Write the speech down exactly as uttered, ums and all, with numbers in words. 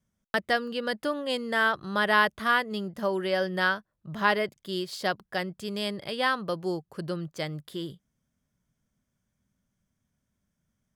ꯃꯇꯝꯒꯤ ꯃꯇꯨꯡ ꯏꯟꯅ ꯃꯔꯥꯊꯥ ꯅꯤꯡꯊꯧꯔꯦꯜꯅ ꯚꯥꯔꯠꯀꯤ ꯁꯕ ꯀꯟꯇꯤꯅꯦꯟꯠ ꯑꯌꯥꯝꯕꯕꯨ ꯈꯨꯗꯨꯝ ꯆꯟꯈꯤ꯫